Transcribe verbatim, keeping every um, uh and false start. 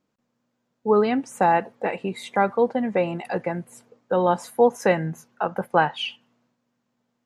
Williams said that he struggled in vain against the lustful sins of the flesh.